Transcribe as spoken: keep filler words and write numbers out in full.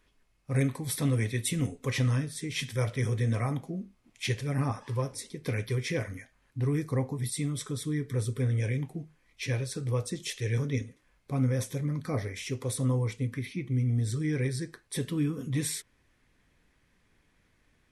Ринку встановити ціну починається з четвертої години ранку четверга, двадцять третього червня. Другий крок офіційно скасує призупинення ринку через двадцять чотири години. Пан Вестермен каже, що постановочний підхід мінімізує ризик, цитую, «дис